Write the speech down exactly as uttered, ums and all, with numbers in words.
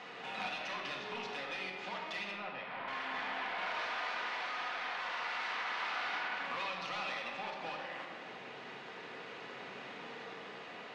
And the Trojans boost their lead fourteen to nothing. Bruins rally in the fourth quarter.